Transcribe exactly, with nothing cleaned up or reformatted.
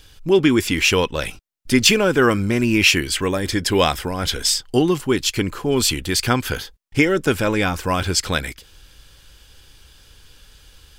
We'll be with you shortly. Did you know there are many issues related to arthritis, all of which can cause you discomfort? Here at the Valley Arthritis Clinic,